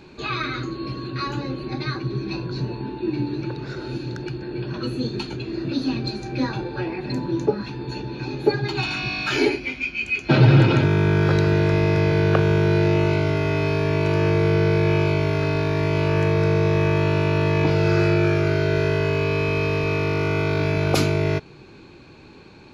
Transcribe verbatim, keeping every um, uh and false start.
Yeah, I was about to mention. You see, we can't just go wherever we want. Someone